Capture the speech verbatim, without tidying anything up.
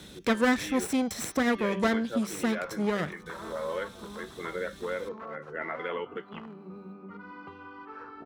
Rush was seen to stagger when he sank to the earth.